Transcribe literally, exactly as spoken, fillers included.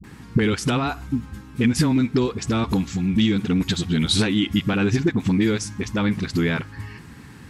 Pero estaba, en ese momento estaba confundido entre muchas opciones. O sea, y, y para decirte confundido es, estaba entre estudiar